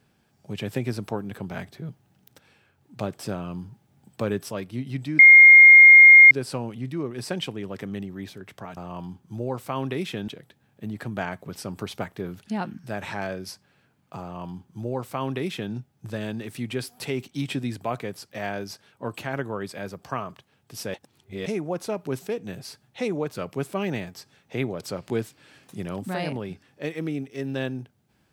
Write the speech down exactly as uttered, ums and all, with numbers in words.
which I think is important to come back to. But um, but it's like you, you do this, so you do essentially like a mini research project, um, more foundation, and you come back with some perspective yeah. that has um, more foundation than if you just take each of these buckets as or categories as a prompt to say, hey, what's up with fitness? Hey, what's up with finance? Hey, what's up with, you know, family? Right. I mean, and then